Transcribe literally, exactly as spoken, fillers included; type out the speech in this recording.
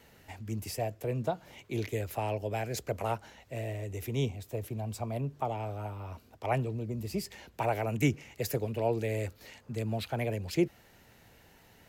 vint-i-set trenta, i el que fa el govern és preparar, eh, definir este finançament per, a, per l'any dos mil vint-i-sis per a garantir este control de, de mosca negra i mosquit.